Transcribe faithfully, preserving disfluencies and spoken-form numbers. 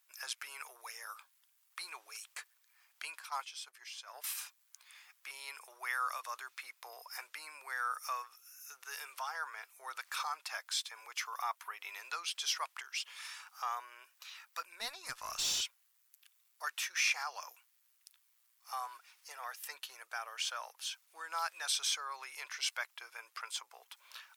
as being aware, being awake, being conscious of yourself, being aware of other people, and being aware of the environment or the context in which we're operating in, those disruptors. Um, but many of us are too shallow um, in our thinking about ourselves. We're not necessarily introspective and principled.